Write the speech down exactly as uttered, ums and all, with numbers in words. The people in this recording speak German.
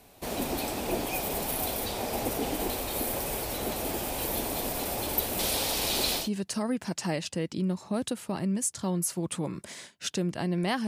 Die Tory-Partei stellt ihn noch heute vor ein Misstrauensvotum. Stimmt eine Mehrheit